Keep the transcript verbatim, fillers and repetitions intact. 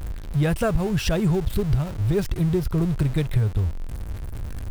याचा भाऊ शाई होपसुद्धा वेस्ट इंडीजकडून क्रिकेट खेळतो.